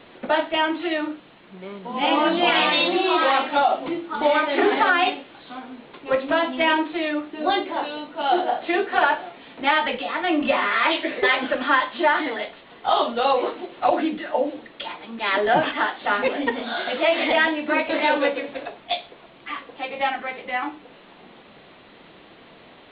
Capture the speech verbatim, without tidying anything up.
Bust down to four cups. Four two pints, which busts down to one cup. Two cups. Two cups. Now the Gavin guy likes some hot chocolate. Oh no! Oh he do. Oh, Gavin guy loves hot chocolate. You take it down. You break it down with your. Take it down and break it down.